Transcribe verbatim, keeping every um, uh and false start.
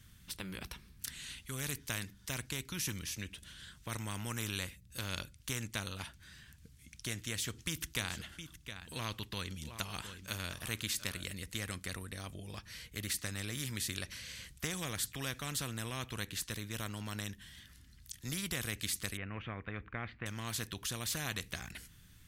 myötä? Joo, erittäin tärkeä kysymys nyt varmaan monille ö, kentällä kenties jo pitkään, pitkään laatutoimintaa, laatutoimintaa ö, rekisterien ja tiedonkeruiden avulla edistäneille ihmisille. T H L:stä tulee kansallinen laaturekisteriviranomainen niiden rekisterien osalta, jotka S T M-asetuksella säädetään.